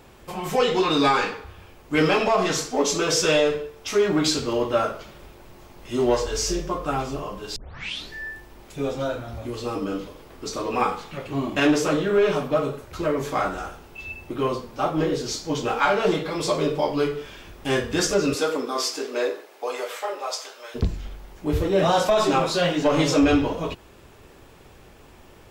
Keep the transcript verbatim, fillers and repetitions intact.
Before you go to the line, remember his spokesman said three weeks ago that he was a sympathizer of this. He was not a member. He was not a member, Mister Lamar. Okay. Mm. And Mister Ure have got to clarify that, because that man is a spokesman. Either he comes up in public and distances himself from that statement, or he affirms that statement with a yes. Well, as far as you're concerned, he's, but a he's a member. Okay.